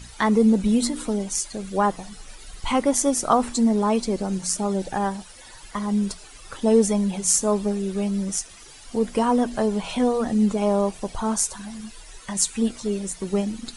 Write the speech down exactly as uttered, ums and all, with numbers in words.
and in the beautifullest of weather, Pegasus often alighted on the solid earth, and, closing his silvery wings, would gallop over hill and dale for pastime, as fleetly as the wind.